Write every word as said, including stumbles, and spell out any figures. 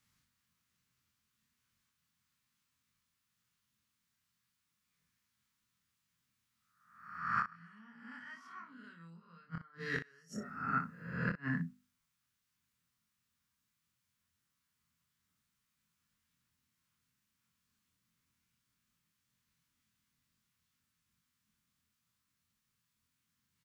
唱的如何呢？就是讲嗯。